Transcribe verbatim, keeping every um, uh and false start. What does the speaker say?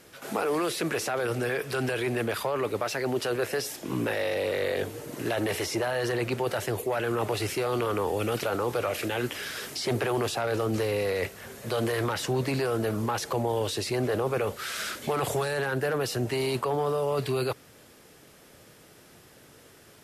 Bueno, uno siempre sabe dónde, dónde rinde mejor, lo que pasa que muchas veces eh, las necesidades del equipo te hacen jugar en una posición o, no, o en otra, ¿no? Pero al final siempre uno sabe dónde, dónde es más útil y dónde más cómodo se siente, ¿no? Pero bueno, jugué de delantero, me sentí cómodo, tuve que